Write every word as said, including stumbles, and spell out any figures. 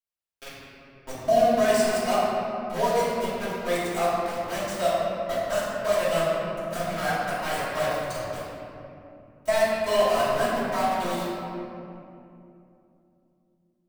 Home prices up, mortgage interest rates up, rents up, but not quite enough to counteract the higher prices. Cash flow on rental properties